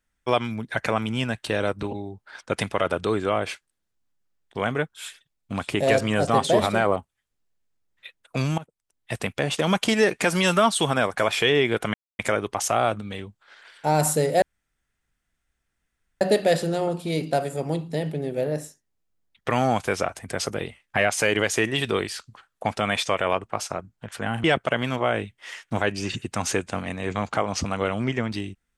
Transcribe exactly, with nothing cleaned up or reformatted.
Aquela, mu- aquela menina que era do da temporada dois, eu acho. Tu lembra? Uma que, que É as meninas a dão uma surra Tempesta? nela. Uma. É Tempesta? É uma que, ele- que as meninas dão uma surra nela, que ela chega também, que ela é do passado, meio. Ah, sei. É a Tempesta, não, que tá viva há muito tempo e não envelhece? Pronto, exato. Então essa daí. Aí a série vai ser eles dois, contando a história lá do passado. Aí eu falei, ah, e pra mim não vai, não vai desistir tão cedo também, né? Eles vão ficar lançando agora um milhão de